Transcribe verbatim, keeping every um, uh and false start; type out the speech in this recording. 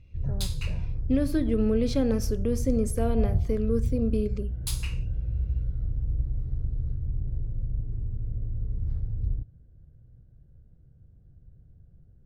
Nusu jumulisha na sudusi ni sawa na theluthi mbili.